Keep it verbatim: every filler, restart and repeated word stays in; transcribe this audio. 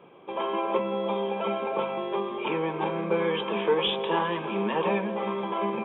He remembers the first time he met her.